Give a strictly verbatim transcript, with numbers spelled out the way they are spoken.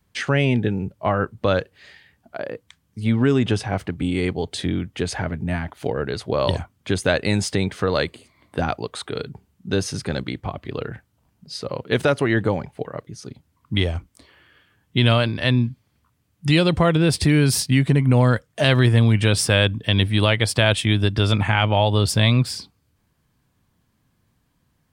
trained in art, but uh, you really just have to be able to just have a knack for it as well. Yeah. Just that instinct for like, that looks good. This is going to be popular. So if that's what you're going for, obviously. Yeah. You know, and, and the other part of this too is you can ignore everything we just said. And if you like a statue that doesn't have all those things,